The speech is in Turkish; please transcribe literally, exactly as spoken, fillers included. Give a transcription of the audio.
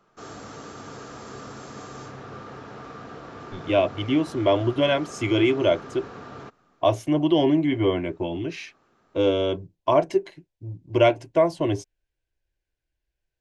Ya biliyorsun ben bu dönem sigarayı bıraktım. Aslında bu da onun gibi bir örnek olmuş. Ee, Artık bıraktıktan sonra